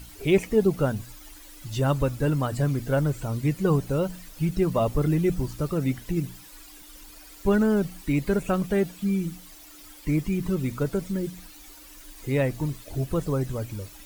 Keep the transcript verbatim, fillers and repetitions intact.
हेच ते दुकान ज्याबद्दल माझ्या मित्रानं सांगितलं होतं की ते वापरलेली पुस्तकं विकतील. पण ते तर सांगतायत की ते ती इथं विकतच नाहीत. हे ऐकून खूपच वाईट वाटलं.